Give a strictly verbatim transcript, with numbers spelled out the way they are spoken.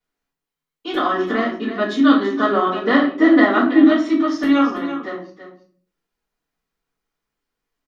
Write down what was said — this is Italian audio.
Inoltre, il bacino del talonide tendeva a chiudersi posteriormente.